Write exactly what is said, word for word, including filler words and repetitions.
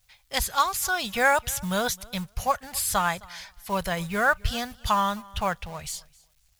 It's also Europe's most important site for the European pond tortoise.